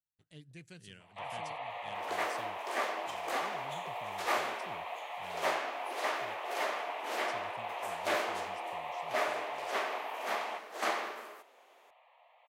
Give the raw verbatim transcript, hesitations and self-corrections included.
A defensive, you know, defensive. And, and so, uh, yeah, he can follow that too. Um, so I think uh, that's why he's playing short.